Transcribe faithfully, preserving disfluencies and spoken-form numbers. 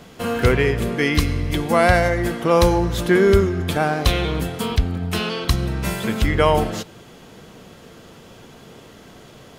Could it be you wear your clothes too tight, since you don't